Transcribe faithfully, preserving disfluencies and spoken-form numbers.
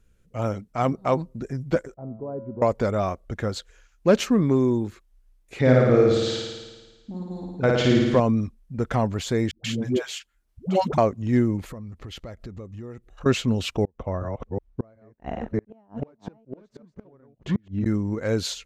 Uh, I'm, I'm, I'm glad you brought that up, because let's remove cannabis mm-hmm. actually from the conversation mm-hmm. and just talk about you from the perspective of your personal scorecard. Right? Uh, yeah, what's, what's important to you as